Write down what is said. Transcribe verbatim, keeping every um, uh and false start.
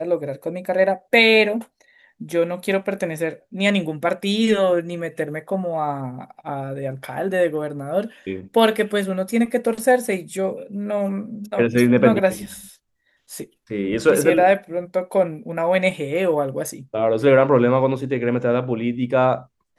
lograr con mi carrera, pero yo no quiero pertenecer ni a ningún partido, ni meterme como a, a de alcalde, de gobernador, Sí. porque pues uno tiene que torcerse y yo no, no, Quieres ser no, independiente. gracias. Sí, Sí, eso es quisiera el, de pronto con una O N G o algo así. claro, ese es el gran problema cuando si te quieres meter a la política.